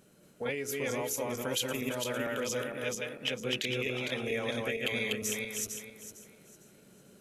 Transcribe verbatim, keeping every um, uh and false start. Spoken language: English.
Waze was also the first female to represent Djibouti in the Olympic Games.